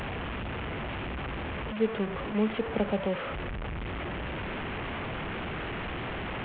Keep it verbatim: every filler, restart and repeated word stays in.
ютуб мультик про котов